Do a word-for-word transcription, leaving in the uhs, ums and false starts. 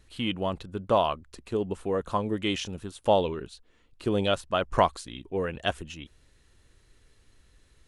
He'd wanted the dog to kill before a congregation of his followers, killing us by proxy or in effigy.